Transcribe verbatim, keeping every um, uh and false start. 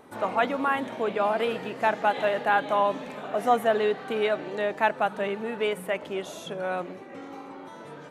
A hagyományt, hogy a régi Kárpátalja, tehát az azelőtti kárpátaljai művészek is